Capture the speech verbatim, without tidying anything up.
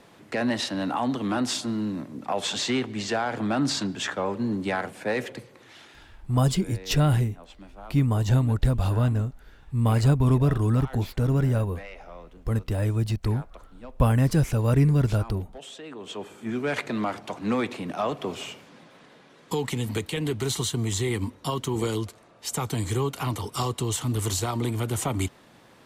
kennissen en andere mensen als zeer bizarre mensen beschouwden in de jaren vijftig. माझी इच्छा आहे की माझ्या मोठ्या भावानं माझ्याबरोबर रोलर कोस्टरवर यावं, पण त्याऐवजी तो पाण्याच्या सवारींवर जातो. Ook in het bekende Brusselse museum Autoworld staat een groot aantal auto's van de verzameling van de familie.